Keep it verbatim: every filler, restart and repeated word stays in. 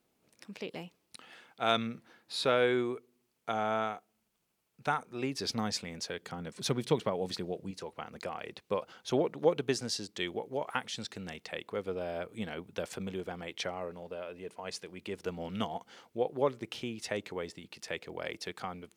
Completely. Um, so uh, that leads us nicely into kind of, so we've talked about obviously what we talk about in the guide, but so what what do businesses do? What what actions can they take, whether they're, you know, they're familiar with M H R and all the, the advice that we give them or not? What what are the key takeaways that you could take away to kind of